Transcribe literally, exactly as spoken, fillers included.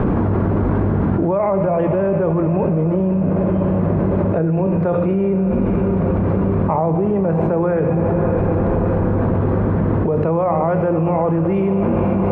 وعد عباده المؤمنين المتقين عظيم الثواب، وتوعد المعرضين